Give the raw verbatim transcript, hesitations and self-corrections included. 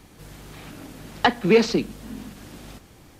acquiescing